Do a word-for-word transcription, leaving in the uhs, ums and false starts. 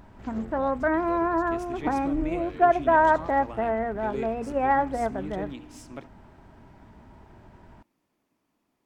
I'm so brown when you could got the fair lady as ever did.